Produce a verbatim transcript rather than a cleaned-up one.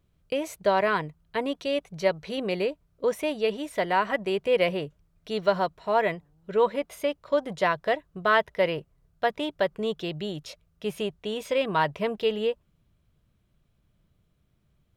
इस दौरान, अनिकेत जब भी मिले, उसे यही सलाह देते रहे, कि वह फौरन, रोहित से खुद जाकर, बात करे, पति पत्नी के बीच, किसी तीसरे माध्यम के लिए